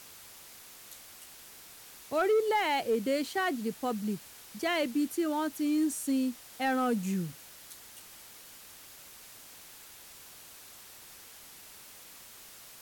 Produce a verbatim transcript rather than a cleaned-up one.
Orílẹ̀-èdè Czech Republic jẹ́ ibi tí wọ́n ti ń sin ẹran jù.